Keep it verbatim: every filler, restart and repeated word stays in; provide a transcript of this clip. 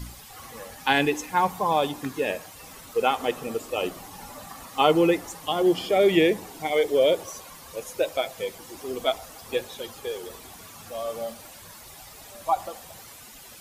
And it's how far you can get without making a mistake. I will, ex I will show you how it works. Let's step back here because it's all about to get Shakespearean. So, um, back up.